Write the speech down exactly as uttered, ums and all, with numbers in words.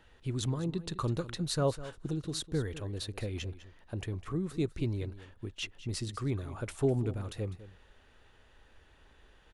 He was minded to conduct himself with a little spirit on this occasion, and to improve the opinion which Missus Greenow had formed about him.